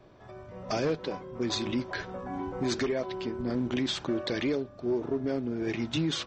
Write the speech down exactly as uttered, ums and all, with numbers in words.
А это базилик. Из грядки на английскую тарелку румяную редиску,